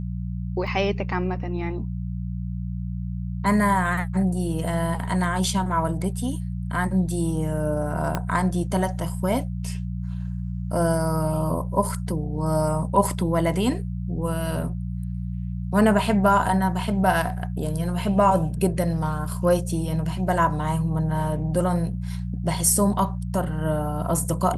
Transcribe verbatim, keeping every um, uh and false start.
وحياتك عامة يعني. انا عندي آه، انا عايشة مع والدتي. عندي آه، عندي ثلاث اخوات. آه، اخت واخت وولدين و... وانا بحب انا بحب يعني انا بحب اقعد جدا مع اخواتي. انا بحب العب معاهم. انا دول بحسهم اكتر آه، اصدقاء